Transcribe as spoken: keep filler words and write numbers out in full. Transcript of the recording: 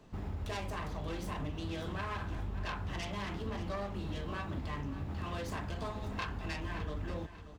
รายจ่ายของบริษัทมันมีเยอะมากกับพนักงานที่มันก็มีเยอะมากเหมือนกันทางบริษัทก็ต้องปรับพนักงานลดลง